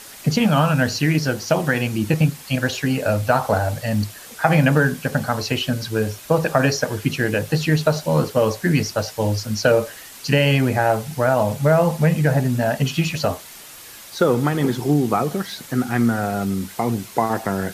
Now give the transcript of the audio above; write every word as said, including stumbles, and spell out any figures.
continuing on in our series of celebrating the fifteenth anniversary of Doc Lab and having a number of different conversations with both the artists that were featured at this year's festival as well as previous festivals. And so today we have Roel. Roel, why don't you go ahead and uh, introduce yourself? So my name is Roel Wouters, and I'm a founding partner